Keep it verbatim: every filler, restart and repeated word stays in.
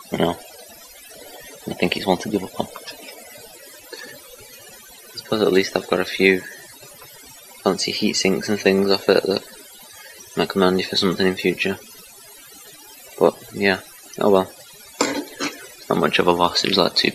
You know, I think he's one to give up on. I suppose at least I've got a few fancy heat sinks and things off it that might come handy for something in future. But yeah, oh well. It's not much of a loss, it was like two